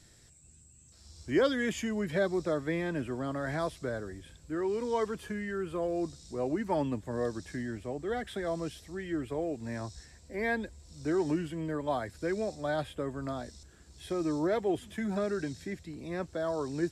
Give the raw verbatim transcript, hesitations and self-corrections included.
The other issue we've had with our van is around our house batteries. They're a little over two years old. Well, we've owned them for over two years old. They're actually almost three years old now, and they're losing their life. They won't last overnight. So the Rebels two hundred fifty amp hour lithium